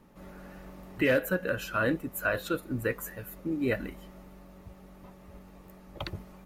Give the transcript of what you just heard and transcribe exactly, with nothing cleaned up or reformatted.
Derzeit erscheint die Zeitschrift in sechs Heften jährlich.